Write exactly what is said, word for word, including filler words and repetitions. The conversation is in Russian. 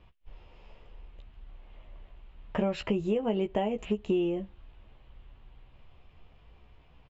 крошка ева летает в икее